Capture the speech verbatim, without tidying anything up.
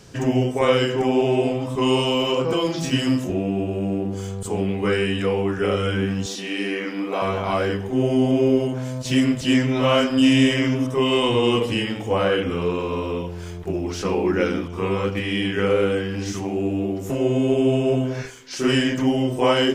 主怀中何等幸福，从未有人醒来哀哭，清静安宁，和平快乐，不受任何的人束缚。水主怀